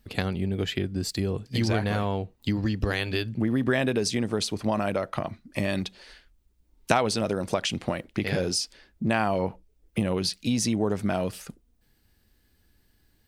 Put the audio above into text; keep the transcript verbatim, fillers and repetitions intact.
account. You negotiated this deal. You exactly. were now, you rebranded. We rebranded as universe with one eye dot com. And that was another inflection point because yeah. now, you know, it was easy word of mouth.